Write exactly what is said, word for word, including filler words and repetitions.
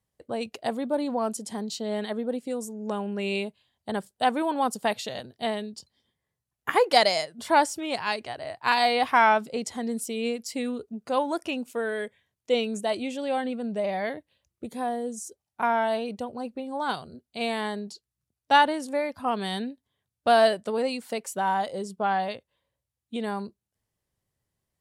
Like, everybody wants attention. Everybody feels lonely. And af- everyone wants affection. And I get it. Trust me, I get it. I have a tendency to go looking for things that usually aren't even there because I don't like being alone. And that is very common. But the way that you fix that is by, you know,